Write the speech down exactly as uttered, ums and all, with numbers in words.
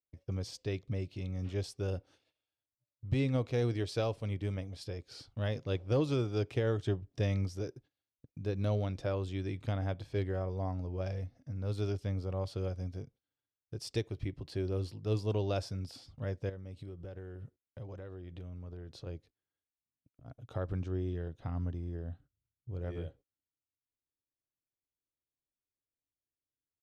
the mistake making and just the being okay with yourself when you do make mistakes, right? Like those are the character things that that no one tells you that you kind of have to figure out along the way. And those are the things that also I think that that stick with people too. Those those little lessons right there make you a better at whatever you're doing, whether it's like uh, carpentry or comedy or whatever. Yeah.